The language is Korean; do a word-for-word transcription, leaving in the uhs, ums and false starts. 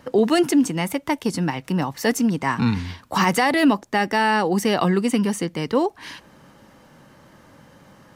오 분쯤 지나 세탁해준 말끔이 없어집니다. 음. 과자를 먹다가 옷에 얼룩이 생겼을 때도